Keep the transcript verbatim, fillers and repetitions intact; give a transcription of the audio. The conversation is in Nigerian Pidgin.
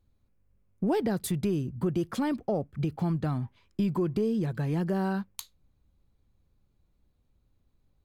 Weather today go dey climb up, dey come down. E go dey yaga yaga.